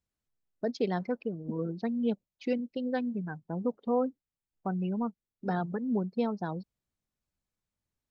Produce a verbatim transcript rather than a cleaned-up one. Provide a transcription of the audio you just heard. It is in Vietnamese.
vẫn chỉ làm theo kiểu doanh nghiệp chuyên kinh doanh về mảng giáo dục thôi. Còn nếu mà bà vẫn muốn theo giáo